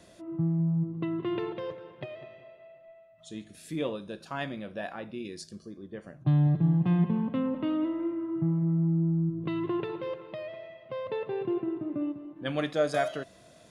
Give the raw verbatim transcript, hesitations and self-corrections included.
So you can feel the timing of that I D is completely different. Then what it does after